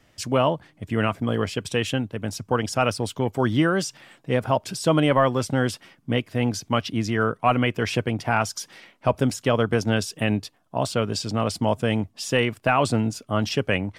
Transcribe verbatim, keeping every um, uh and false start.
Well, if you're not familiar with ShipStation, they've been supporting Side Hustle School for years. They have helped so many of our listeners make things much easier, automate their shipping tasks, help them scale their business, and also, this is not a small thing, save thousands on shipping.